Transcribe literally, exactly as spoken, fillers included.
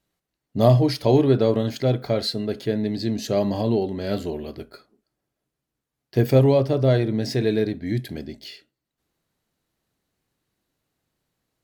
Nahoş tavır ve davranışlar karşısında kendimizi müsamahalı olmaya zorladık. Teferruata dair meseleleri büyütmedik.